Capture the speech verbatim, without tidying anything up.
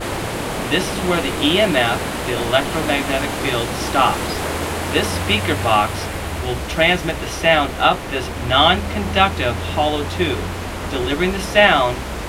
This is where the E M F, the electromagnetic field, stops. This speaker box will transmit the sound up this non-conductive hollow tube, delivering the sound